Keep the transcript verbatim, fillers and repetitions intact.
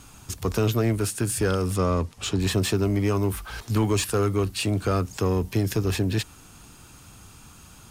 Potężna inwestycja za sześćdziesiąt siedem milionów. Długość całego odcinka to pięćset osiemdziesiąt